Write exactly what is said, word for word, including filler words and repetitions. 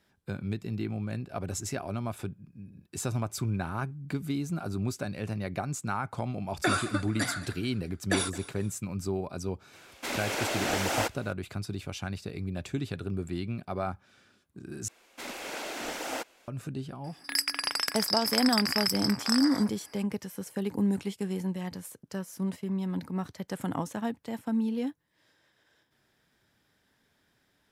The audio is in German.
äh, mit in dem Moment. Aber das ist ja auch nochmal für, ist das nochmal zu nah gewesen? Also muss deinen Eltern ja ganz nah kommen, um auch zum Beispiel einen Bulli zu drehen. Da gibt es mehrere Sequenzen und so. Also vielleicht bist du die eigene Tochter, dadurch kannst du dich wahrscheinlich da irgendwie natürlicher drin bewegen. Aber ist das für dich auch? Es war sehr nah und zwar sehr intim und ich denke, dass es völlig unmöglich gewesen wäre, dass, dass so einen Film jemand gemacht hätte von außerhalb der Familie.